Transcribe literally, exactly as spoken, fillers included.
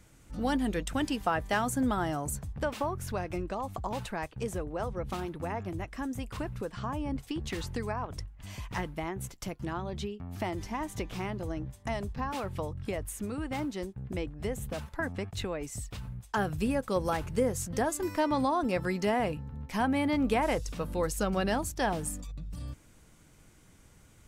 one hundred twenty-five thousand miles. The Volkswagen Golf Alltrack is a well-refined wagon that comes equipped with high-end features throughout. Advanced technology, fantastic handling, and powerful yet smooth engine make this the perfect choice. A vehicle like this doesn't come along every day. Come in and get it before someone else does.